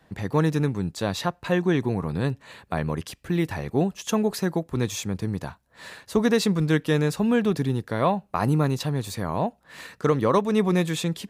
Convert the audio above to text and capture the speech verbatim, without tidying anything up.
백 원이 드는 문자 샵 팔구일공으로는 말머리 키플리 달고 추천곡 세 곡 보내주시면 됩니다. 소개되신 분들께는 선물도 드리니까요. 많이 많이 참여해주세요. 그럼 여러분이 보내주신 키